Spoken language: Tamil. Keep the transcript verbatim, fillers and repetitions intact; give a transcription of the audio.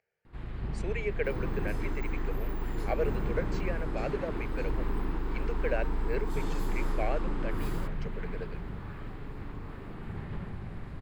சூரிய கடவுளுக்கு நன்றி தெரிவிக்கவும் அவரது தொடர்ச்சியான பாதுகாப்பை பெறவும் இந்துக்களால் நெருப்பை சுற்றி பாலும் தண்ணீரும் ஊற்றப்படுகிறது.